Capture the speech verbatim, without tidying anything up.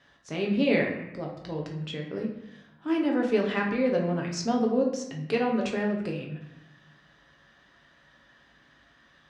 Same here, Bluff told him cheerfully. I never feel happier than when I smell the woods and get on the trail of game.